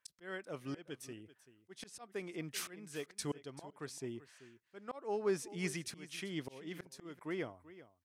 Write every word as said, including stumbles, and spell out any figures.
spirit of liberty, which is something intrinsic to a democracy, but not always easy to achieve or even to agree on.